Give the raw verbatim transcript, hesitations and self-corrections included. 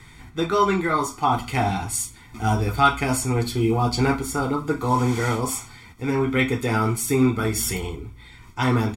The Golden Girls podcast, uh, the podcast in which we watch an episode of The Golden Girls, and then we break it down scene by scene. I'm Anthony